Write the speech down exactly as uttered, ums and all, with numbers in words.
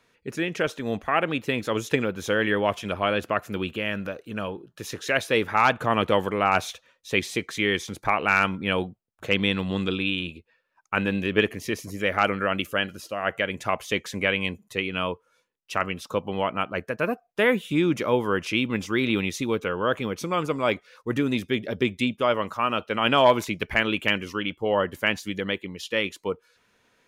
It's an interesting one. Part of me thinks, I was just thinking about this earlier, watching the highlights back from the weekend, that, you know, the success they've had, Connacht, over the last, say, six years since Pat Lam, you know, came in and won the league, and then the bit of consistency they had under Andy Friend at the start, getting top six and getting into, you know, Champions Cup and whatnot, like that, that, that they're huge overachievements, really, when you see what they're working with. Sometimes I'm like, we're doing these big, a big deep dive on Connacht, and I know obviously the penalty count is really poor. Defensively, they're making mistakes, but